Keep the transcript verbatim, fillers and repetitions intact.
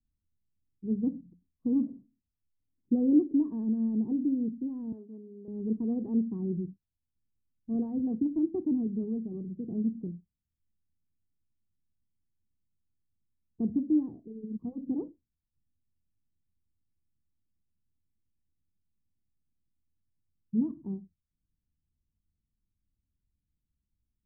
بالظبط. هو لو يقولك لا، انا انا قلبي فيها بال- بالحبايب الف عادي. هو لو عايز، لو في خمسه كان هيتجوزها برضه، مفيش اي مشكله. طب شوفي الحياه الشرف. لا.